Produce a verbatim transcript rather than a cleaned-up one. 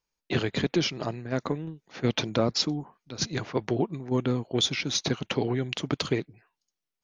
Ihre kritischen Anmerkungen führten dazu, dass ihr verboten wurde, russisches Territorium zu betreten.